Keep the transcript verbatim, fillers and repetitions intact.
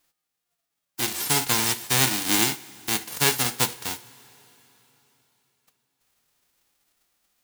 Ils sont en effet liés et très importants.